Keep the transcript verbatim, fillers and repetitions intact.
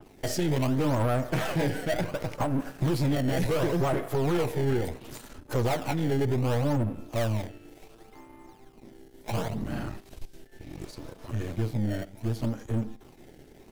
I see what I'm doing, right? I'm listening at that belt, like, for real, for real. Because I, I need a little bit more room. Uh, oh, man. Yeah, get some of that. Get some,